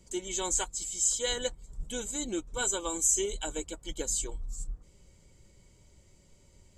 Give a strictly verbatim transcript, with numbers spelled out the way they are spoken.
L'intelligence artificielle devait ne pas avancer avec application.